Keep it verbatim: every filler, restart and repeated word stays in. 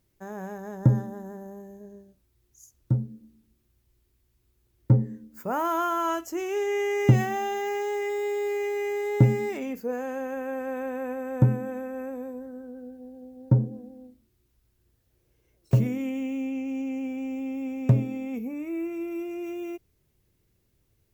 forty-eight King